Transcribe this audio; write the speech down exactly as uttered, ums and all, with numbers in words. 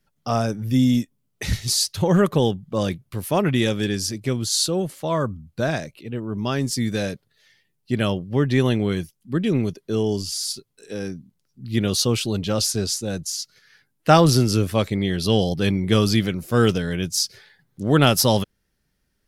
Uh, the historical like profundity of it is it goes so far back, and it reminds you that, you know, we're dealing with we're dealing with ills, uh, you know, social injustice that's thousands of fucking years old and goes even further, and it's we're not solving